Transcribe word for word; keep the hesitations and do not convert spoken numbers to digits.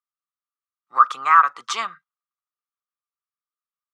Working out at the gym.